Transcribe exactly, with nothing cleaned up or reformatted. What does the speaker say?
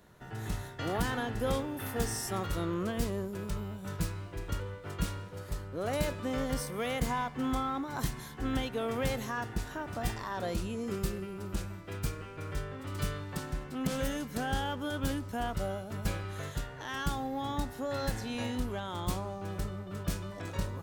when I go for something new. Let this red hot mama make a red hot papa out of you. Blue papa, blue papa, I won't put you wrong.